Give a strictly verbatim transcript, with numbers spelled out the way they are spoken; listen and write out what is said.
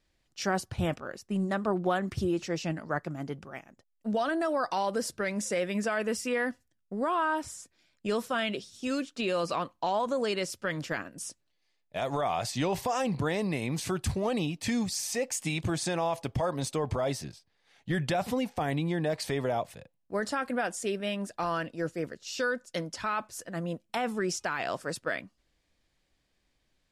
Trust Pampers, the number one pediatrician recommended brand. Want to know where all the spring savings are this year? Ross. You'll find huge deals on all the latest spring trends. At Ross, you'll find brand names for twenty to sixty percent off department store prices. You're definitely finding your next favorite outfit. We're talking about savings on your favorite shirts and tops, and I mean every style for spring.